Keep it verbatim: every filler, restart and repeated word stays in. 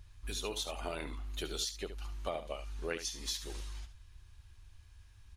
is also home to the Skip Barber Racing School.